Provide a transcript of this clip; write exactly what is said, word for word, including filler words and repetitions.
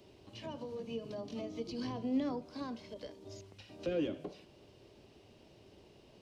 The trouble with you, Milton, is that you have no confidence. Failure.